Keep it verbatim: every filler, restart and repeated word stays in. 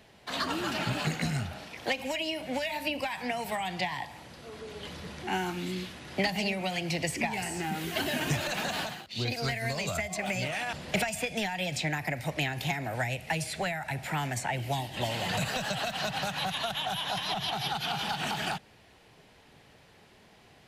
Like, what do you, where have you gotten over on Dad? Um, Nothing you're willing to discuss? Yeah, no. She literally said to me, yeah. If I sit in the audience, you're not going to put me on camera, right? I swear, I promise I won't, Lola.